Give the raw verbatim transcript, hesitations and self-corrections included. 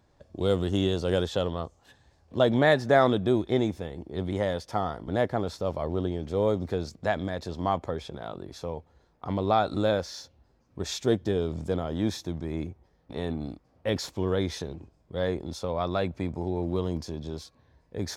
Wherever he is, I got to shut him out. Like, Matt's down to do anything if he has time. And that kind of stuff I really enjoy because that matches my personality. So I'm a lot less restrictive than I used to be in exploration, right? And so I like people who are willing to just explore.